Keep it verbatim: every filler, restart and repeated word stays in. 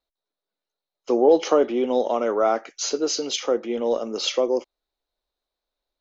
The World Tribunal on Iraq, Citizens Tribunal and the Struggle